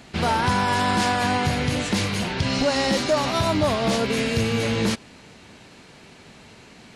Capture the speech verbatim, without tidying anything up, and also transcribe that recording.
Paz, puedo morir.